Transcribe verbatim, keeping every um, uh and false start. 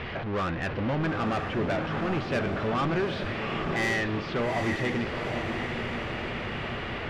run. At the moment, I'm up to about twenty-seven kilometers, and so I'll be taking